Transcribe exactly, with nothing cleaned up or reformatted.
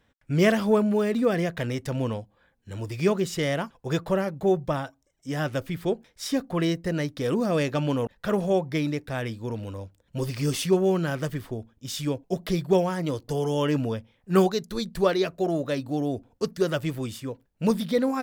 Mĩaraho ĩmwe riũa rĩakanĩte mũno na mũthige ũgĩcera ũgĩkora ngũmba ya thabibũ ciakũrĩte na ikeruha wega mũno karũhonge-inĩ karĩ igũrũ mũno. Mũthige ũcio wona thabibũ icio ũkĩigua wanyota oro rĩmwe na ũgĩtua itua rĩa kũrũga igũrũ ũtue thabibũ icio. Mũthige nĩ